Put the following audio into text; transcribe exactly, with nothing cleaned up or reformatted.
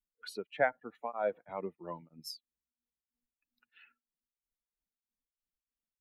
of chapter five out of Romans.